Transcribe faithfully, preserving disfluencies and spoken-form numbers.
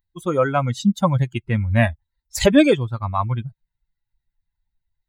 후소 열람을 신청을 했기 때문에 새벽에 조사가 마무리가